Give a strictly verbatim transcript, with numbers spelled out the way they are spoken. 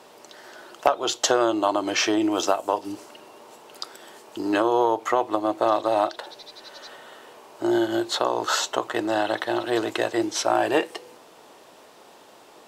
that was turned on a machine, was that button. No problem about that. Uh, it's all stuck in there, I can't really get inside it.